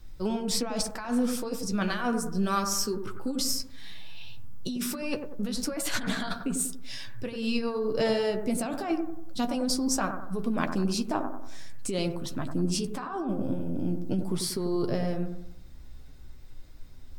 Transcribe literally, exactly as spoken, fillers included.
Um dos trabalhos de casa foi fazer uma análise do nosso percurso e foi, bastou essa análise para eu uh, pensar, ok, já tenho uma solução, vou para marketing digital. Tirei um curso de marketing digital, um, um curso uh,